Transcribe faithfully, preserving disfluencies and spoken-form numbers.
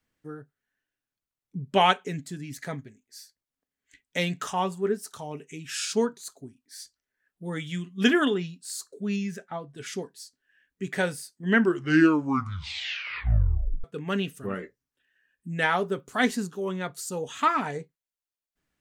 bought into these companies and cause what is called a short squeeze, where you literally squeeze out the shorts. Because remember, they already got the money from right. it. Now the price is going up so high